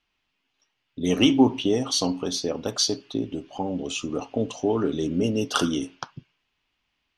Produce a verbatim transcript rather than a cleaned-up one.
Les Ribeaupierre s'empressèrent d'accepter de prendre sous leur contrôle les Ménétrier.